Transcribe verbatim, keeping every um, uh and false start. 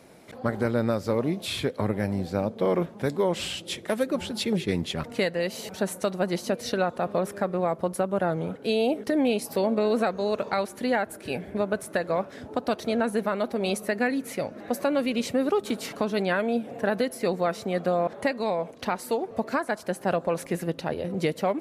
Magdalena Zorić, organizator tegoż ciekawego przedsięwzięcia. Kiedyś przez sto dwadzieścia trzy lata Polska była pod zaborami i w tym miejscu był zabór austriacki. Wobec tego potocznie nazywano to miejsce Galicją. Postanowiliśmy wrócić korzeniami, tradycją właśnie do tego czasu, pokazać te staropolskie zwyczaje dzieciom.